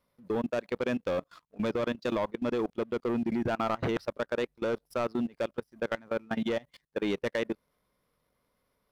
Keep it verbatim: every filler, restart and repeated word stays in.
दोन तारखेपर्यंत उमेदवारांच्या लॉगिन मध्ये उपलब्ध करून दिली जाणार आहे। अशा प्रकारे क्लर्कचा अजून निकाल प्रसिद्ध करण्यात आला नाही आहे, तर येत्या काही